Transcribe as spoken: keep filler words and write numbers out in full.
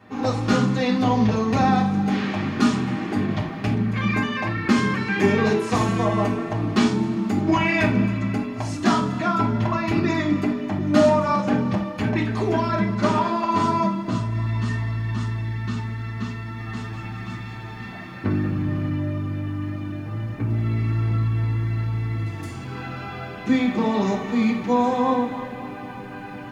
People, people